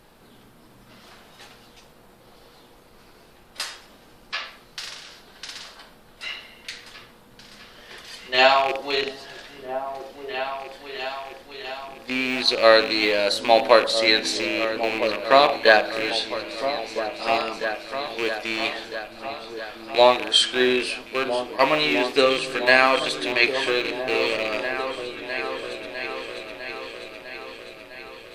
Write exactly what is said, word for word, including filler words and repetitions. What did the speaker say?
Now with now now now these are the uh, small part C N C crop adapters um, with the longer screws. We're, I'm going to use those for now just to make sure that the uh,